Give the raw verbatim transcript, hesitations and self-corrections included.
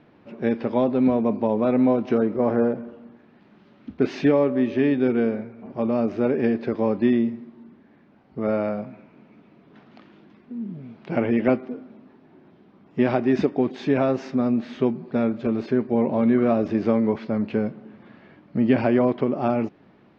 اعتقاد ما و باور ما جایگاه بسیار ویژه‌ای داره، حالا از نظر اعتقادی و در حقیقت یه حدیث قدسی هست. من صبح در جلسه قرآنی به عزیزان گفتم که میگه حیات الارض